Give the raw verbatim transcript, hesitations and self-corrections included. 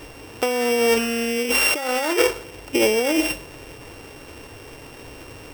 Um, some, yes.